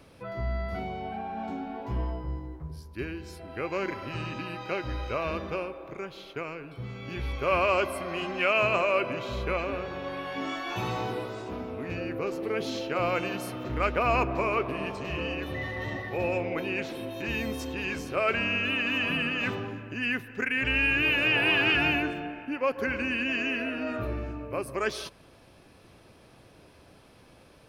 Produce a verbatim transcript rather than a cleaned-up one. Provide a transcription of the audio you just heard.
Здесь говорили когда-то прощай и ждать меня обещай. Мы возвращались, врага победив, помнишь Финский залив, и в прилив, и в отлив возвращались.